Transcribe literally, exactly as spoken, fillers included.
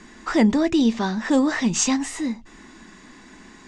很多地方和我很相似。